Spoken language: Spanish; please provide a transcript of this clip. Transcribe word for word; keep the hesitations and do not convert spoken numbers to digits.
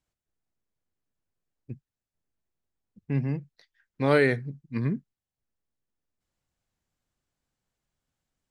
Ujú. No, y- ujú.